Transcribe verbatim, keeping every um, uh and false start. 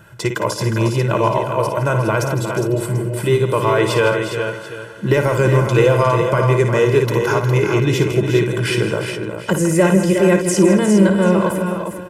Tick aus den Medien, aber auch aus anderen Leistungsberufen, Pflegebereiche, Lehrerinnen und Lehrer bei mir gemeldet und haben mir ähnliche Probleme geschildert. Also Sie sagen, die Reaktionen äh, auf, auf